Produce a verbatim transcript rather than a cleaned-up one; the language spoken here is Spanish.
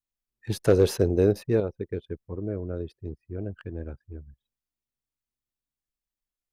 Esta descendencia hace que se forme una distinción en generaciones.